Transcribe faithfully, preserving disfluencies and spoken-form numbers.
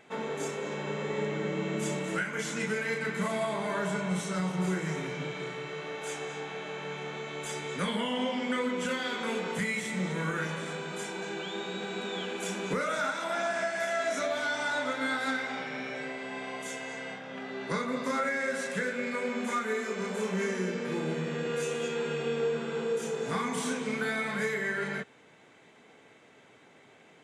Families sleeping in their cars in the south wind. No home, no job, no peace, no rest. Well, the highway's alive tonight, but nobody's kidding nobody of the boogie goes. I'm sitting down here.